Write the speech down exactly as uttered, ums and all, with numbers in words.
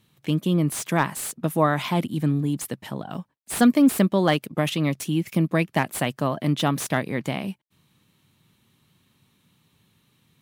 thinking in stress before our head even leaves the pillow. Something simple like brushing your teeth can break that cycle and jumpstart your day.